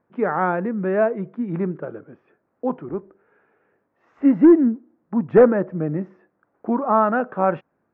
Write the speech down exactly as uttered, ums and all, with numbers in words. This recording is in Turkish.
iki alim veya iki ilim talebesi oturup sizin bu cem etmeniz Kur'an'a karşı